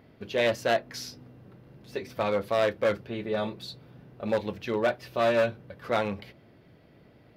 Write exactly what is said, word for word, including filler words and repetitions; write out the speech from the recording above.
the J S X sixty-five oh five, both P V amps, a model of dual rectifier, a crank,